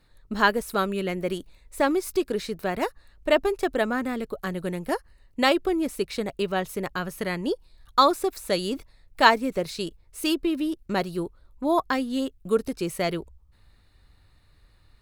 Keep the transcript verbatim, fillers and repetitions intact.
భాగస్వామ్యులందరి సమిష్టి కృషి ద్వారా ప్రపంచ ప్రమాణాలకు అనుగుణంగా నైపుణ్య శిక్షణ ఇవ్వాల్సిన అవసరాన్ని ఔసఫ్ సయీద్, కార్యదర్శి సిపివి మరియు ఒఐఎ గుర్తు చేశారు.